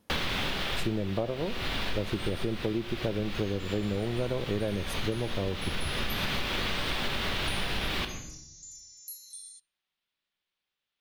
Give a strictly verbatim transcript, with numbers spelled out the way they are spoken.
Sin embargo, la situación política dentro del reino húngaro era en extremo caótica.